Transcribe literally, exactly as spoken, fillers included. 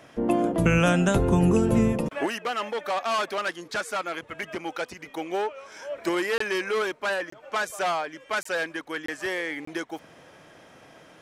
Oui, Banamboka, ah, tu as Kinshasa, la République démocratique du Congo. Tu es le lot et pas, il passe, il passe à Ndeko Eliezer, Ndeko.